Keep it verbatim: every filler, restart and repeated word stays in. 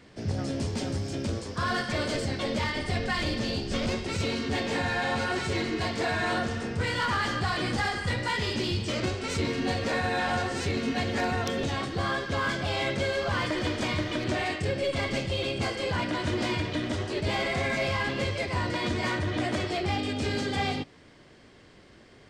All the girls are surfing down at Surf Bunny Beach. Shooting the curl, shooting the curl. Where the hot dog is at Surf Bunny Beach. Shooting the curl, shooting the curl. We have long blonde hair, blue eyes and a tan. We wear tutus and bikinis cause we like much land. You better hurry up if you're coming down, cause if you make it too late.